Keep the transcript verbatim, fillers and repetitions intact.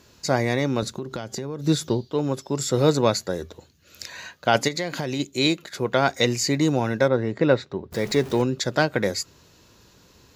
साहाय्याने मजकूर काचेवर दिसतो तो मजकूर सहज वाचता येतो. काचेच्या खाली एक छोटा एल सी डी मॉनिटर देखील असतो. त्याचे तोंड छताकडे असते.